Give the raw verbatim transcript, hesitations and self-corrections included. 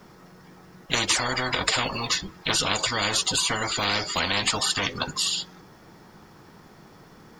A chartered accountant is authorized to certify financial statements.